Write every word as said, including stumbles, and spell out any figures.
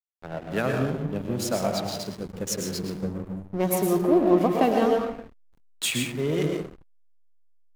Voilà, bienvenue, bienvenue Sarah sur ce podcast Sales Open. Merci beaucoup, bonjour Fabien. Tu es